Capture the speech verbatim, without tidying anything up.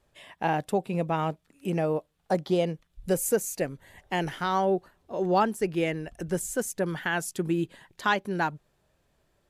uh, talking about, you know, again, the system and how, once again, the system has to be tightened up.